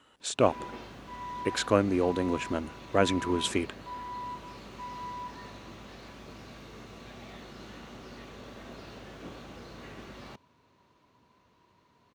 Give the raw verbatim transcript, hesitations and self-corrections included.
"Stop!" exclaimed the old Englishman, rising to his feet.